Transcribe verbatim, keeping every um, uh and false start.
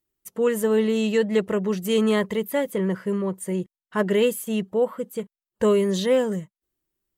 использовали ее для пробуждения отрицательных эмоций, агрессии и похоти, то инжелы